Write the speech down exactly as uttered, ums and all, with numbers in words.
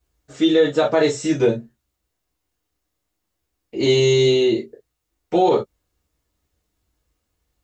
filha desaparecida. E, pô,